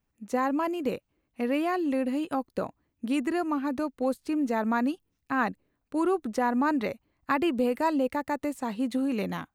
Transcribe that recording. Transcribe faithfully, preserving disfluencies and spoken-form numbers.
Germany ᱨᱮ ᱨᱮᱭᱟᱲ ᱞᱟᱹᱲᱦᱟᱹᱭ ᱚᱠᱛᱚ ᱜᱤᱫᱽᱨᱟᱹ ᱢᱟᱦᱟ ᱫᱚ ᱯᱚᱪᱷᱤᱢ ᱡᱟᱨᱢᱟᱱᱤ ᱟᱨ ᱯᱩᱨᱩᱵ ᱡᱟᱨᱢᱟᱱ ᱨᱮ ᱟᱹᱰᱤ ᱵᱷᱮᱜᱟᱨ ᱞᱮᱠᱟ ᱠᱟᱛᱮ ᱥᱟᱹᱦᱤᱡᱩᱦᱤ ᱞᱮᱱᱟ ᱾